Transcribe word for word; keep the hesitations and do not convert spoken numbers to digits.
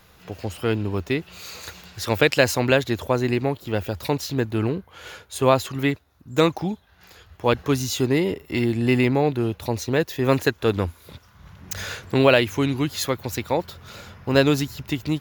pour construire une nouveauté. Parce qu'en fait, l'assemblage des trois éléments qui va faire trente-six mètres de long sera soulevé d'un coup pour être positionné et l'élément de trente-six mètres fait vingt-sept tonnes. Donc voilà, il faut une grue qui soit conséquente. On a nos équipes techniques